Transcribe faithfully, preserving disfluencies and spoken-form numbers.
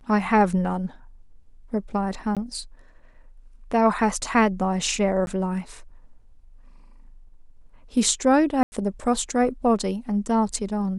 "I have none," replied Hans. "Thou hast had thy share of life." He strode over the prostrate body and darted on.